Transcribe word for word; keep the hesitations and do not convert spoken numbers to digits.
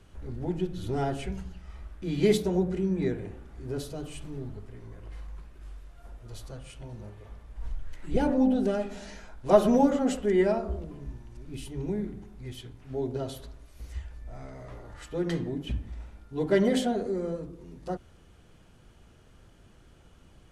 будет значим. И есть тому примеры, и достаточно много примеров. Достаточно много. Я буду, да. Возможно, что я и сниму, если Бог даст, что-нибудь. Но, конечно, так